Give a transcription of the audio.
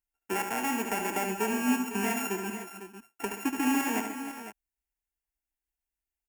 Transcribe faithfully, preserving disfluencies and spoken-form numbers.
La parole est à Madame Dominique Mercredi pour soutenir la